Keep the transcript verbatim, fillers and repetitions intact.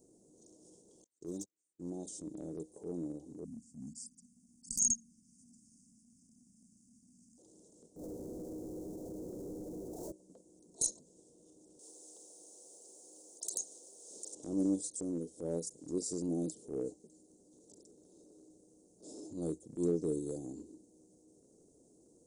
Three mashing of the corner very fast. I'm extremely fast. This is nice for like build a um